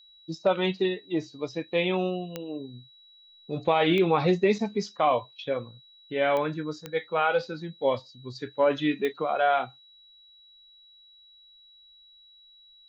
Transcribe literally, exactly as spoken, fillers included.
Justamente isso. Você tem um, um país, uma residência fiscal, que chama, que é onde você declara seus impostos. Você pode declarar.